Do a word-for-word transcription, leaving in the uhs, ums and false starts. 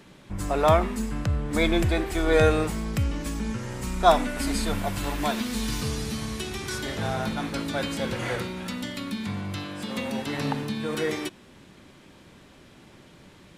Alarm, main engine fuel cap position abnormal. It's in a number five cylinder. So when during